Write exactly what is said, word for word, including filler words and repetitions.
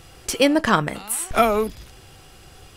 in the comments. Oh.